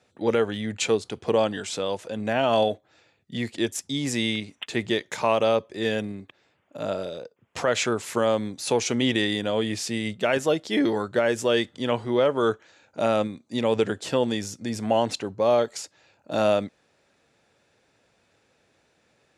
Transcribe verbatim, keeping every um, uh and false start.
whatever you chose to put on yourself. And now you, it's easy to get caught up in uh, pressure from social media. You know, you see guys like you or guys like, you know, whoever, um, you know, that are killing these, these monster bucks. Um,